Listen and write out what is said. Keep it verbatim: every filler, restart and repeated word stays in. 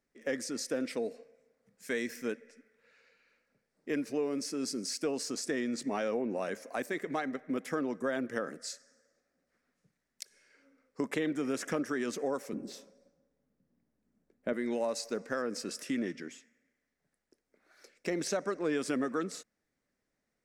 existential faith that influences and still sustains my own life, I think of my maternal grandparents who came to this country as orphans, having lost their parents as teenagers, came separately as immigrants,